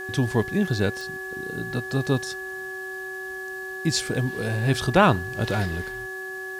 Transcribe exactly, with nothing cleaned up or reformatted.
toen voor hebt ingezet, dat dat, dat iets heeft gedaan uiteindelijk.